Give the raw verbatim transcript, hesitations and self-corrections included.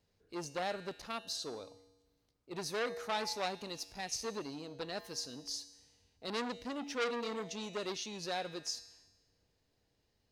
is that of the topsoil. It is very Christ-like in its passivity and beneficence, and in the penetrating energy that issues out of its